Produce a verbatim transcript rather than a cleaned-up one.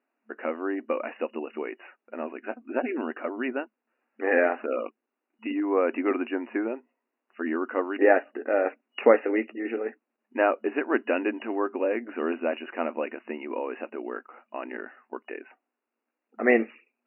recovery, but I still have to lift weights. And I was like, is that, is that even recovery then? Yeah. So, do you uh, do you go to the gym too then for your recovery? Yeah, uh, twice a week usually. Now, is it redundant to work legs, or is that just kind of like a thing you always have to work on your work days? I mean,